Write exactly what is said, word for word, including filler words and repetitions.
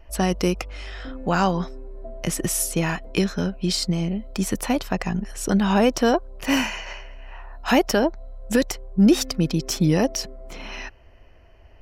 gleichzeitig, wow, es ist ja irre, wie schnell diese Zeit vergangen ist. Und heute, heute wird nicht meditiert.